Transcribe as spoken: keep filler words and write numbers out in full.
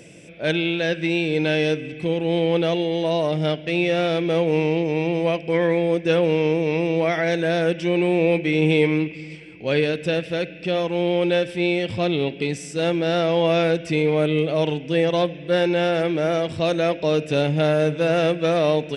الذين يذكرون الله قياما وقعودا وعلى جنوبهم ويتفكرون في خلق السماوات والأرض ربنا ما خلقت هذا باطلا